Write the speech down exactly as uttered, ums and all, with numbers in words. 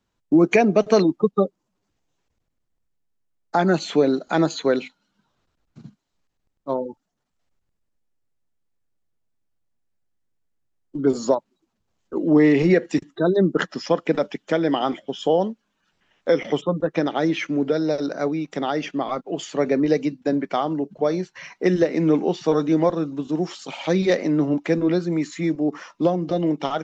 وكان بطل القصه انا سويل انا سويل. اه بالظبط. وهي بتتكلم باختصار كده، بتتكلم عن حصان. الحصان ده كان عايش مدلل قوي، كان عايش مع أسرة جميلة جدا بتعامله كويس، إلا إن الأسرة دي مرت بظروف صحية إنهم كانوا لازم يسيبوا لندن. وأنت عارف